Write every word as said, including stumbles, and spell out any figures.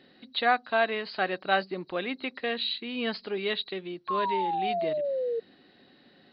cea care s-a retras din politică și instruiește viitorii lideri.